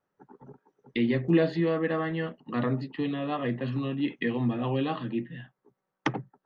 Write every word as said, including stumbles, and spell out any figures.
Eiakulazioa bera baino, garrantzitsuena da gaitasun hori egon badagoela jakitea.